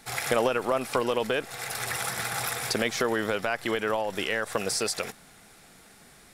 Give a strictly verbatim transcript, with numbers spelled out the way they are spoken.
Gonna let it run for a little bit to make sure we've evacuated all of the air from the system.